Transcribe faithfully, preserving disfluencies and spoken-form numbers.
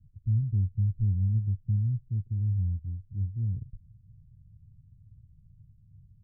The foundation for one of the semicircular houses was laid.